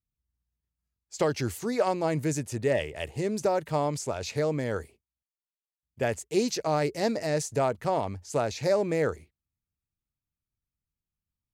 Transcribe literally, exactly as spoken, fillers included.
Start your free online visit today at hims.com slash Hail Mary. That's H-I-M-S dot com slash Hail Mary.